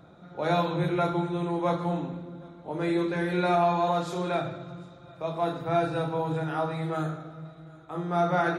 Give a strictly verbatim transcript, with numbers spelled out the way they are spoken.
ويغفر لكم ذنوبكم، ومن يطع الله ورسوله فقد فاز فوزا عظيما. أما بعد،